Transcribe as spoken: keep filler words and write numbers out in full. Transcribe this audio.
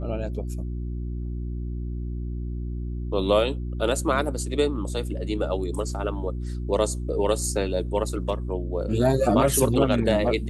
قالوا عليها تحفه. والله انا اسمع عنها، بس دي باين من المصايف القديمه قوي، مرسى علم و- وراس وراس وراس البر، لا وما لا، اعرفش مرسى برضو الغردقه مطروح. ايه